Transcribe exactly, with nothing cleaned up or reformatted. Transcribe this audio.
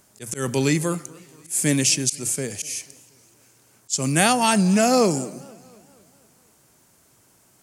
if they're a believer, finishes the fish. So now I know